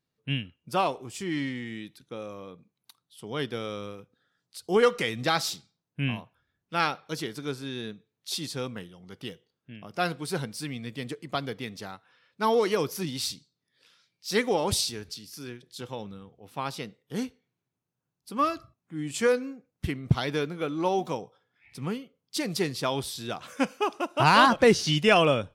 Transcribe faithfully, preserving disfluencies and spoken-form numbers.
嗯，你知道我去这个所谓的，我有给人家洗，嗯，哦、那而且这个是汽车美容的店，嗯、哦，但是不是很知名的店，就一般的店家。那我也有自己洗，结果我洗了几次之后呢，我发现，哎，怎么铝圈品牌的那个 logo 怎么渐渐消失啊？啊，被洗掉了。